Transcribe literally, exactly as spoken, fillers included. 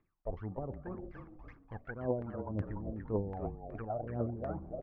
Por su parte, esperaba un reconocimiento de la realidad